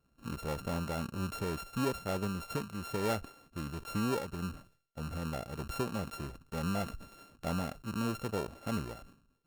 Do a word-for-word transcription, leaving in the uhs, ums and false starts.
I første omgang udtages fireogtredive mistænkelige sager, hele tyve af dem omhandler adoptioner til Danmark. Dommer Iben Østergaard har mere.